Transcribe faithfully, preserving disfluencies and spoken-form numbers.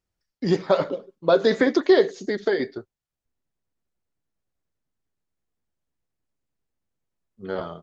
Mas tem feito o quê que você tem feito? Não.